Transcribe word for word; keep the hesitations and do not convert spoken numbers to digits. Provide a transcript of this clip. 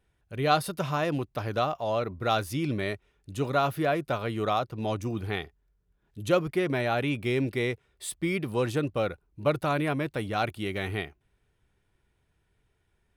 ریاستہائے متحدہ اور برازیل میں جغرافیائی تغیرات موجود ہیں، جبکہ معیاری گیم کے اسپیڈ ورژن پر برطانیہ میں تیار کیے گئے ہیں۔